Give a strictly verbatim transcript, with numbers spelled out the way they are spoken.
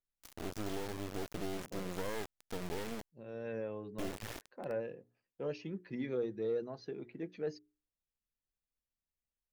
Esses longos retrês do Zor também. É, os novos. Cara, é- eu achei incrível a ideia. Nossa, eu queria que tivesse